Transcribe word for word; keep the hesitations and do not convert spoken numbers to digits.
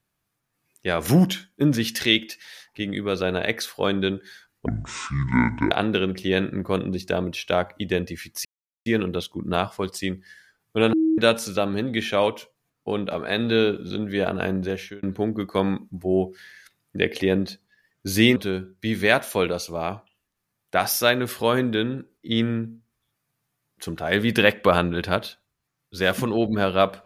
ja, Wut in sich trägt gegenüber seiner Ex-Freundin. Und viele der anderen Klienten konnten sich damit stark identifizieren und das gut nachvollziehen. Und dann haben wir da zusammen hingeschaut und am Ende sind wir an einen sehr schönen Punkt gekommen, wo der Klient sehen konnte, wie wertvoll das war, dass seine Freundin ihn zum Teil wie Dreck behandelt hat, sehr von oben herab,